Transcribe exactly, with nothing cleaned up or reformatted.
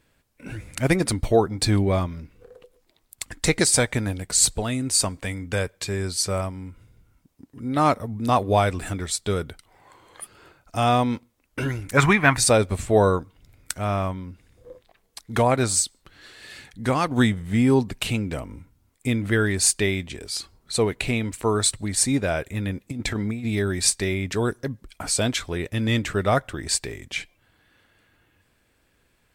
I think it's important to um, take a second and explain something that is um, not not widely understood. Um, as we've emphasized before, um, God is God revealed the kingdom in various stages. So it came first, we see that, in an intermediary stage, or essentially an introductory stage.